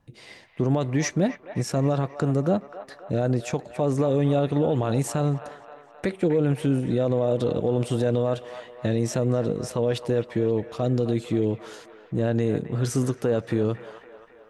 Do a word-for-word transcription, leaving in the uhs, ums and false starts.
duruma düşme. İnsanlar hakkında da yani çok fazla ön yargılı olma. Hani insanın pek çok ölümsüz yanı var, olumsuz yanı var. Yani insanlar savaşta yapıyor, kan da döküyor. Yani hırsızlık da yapıyor.